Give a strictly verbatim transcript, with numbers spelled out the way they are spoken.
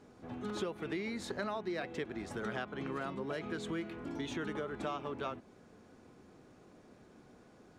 So for these and all the activities that are happening around the lake this week, be sure to go to Tahoe dot com.